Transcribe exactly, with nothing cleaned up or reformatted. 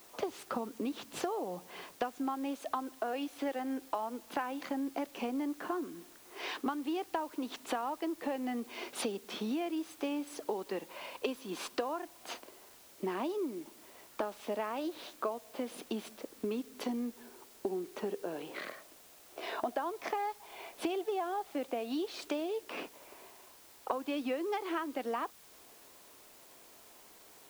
Das kommt nicht so, dass man es an äußeren Anzeichen erkennen kann. Man wird auch nicht sagen können, seht, hier ist es oder es ist dort. Nein, das Reich Gottes ist mitten unter euch. Und danke, Silvia, für den Einstieg. Auch die Jünger haben erlebt,